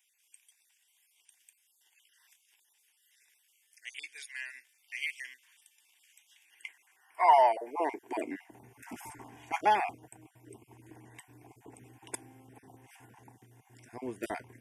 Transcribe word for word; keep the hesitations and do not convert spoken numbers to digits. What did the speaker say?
I hate this man. I hate him. Oh, wrong button. How was that?